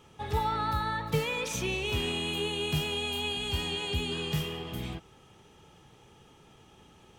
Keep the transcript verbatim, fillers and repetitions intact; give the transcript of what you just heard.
我的心。